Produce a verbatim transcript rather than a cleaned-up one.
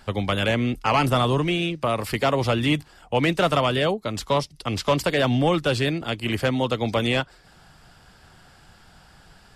L'acompanyarem abans d'anar a dormir, per ficar-vos al llit, o mentre treballeu, que ens, cost, ens consta que hi ha molta gent a qui li fem molta companyia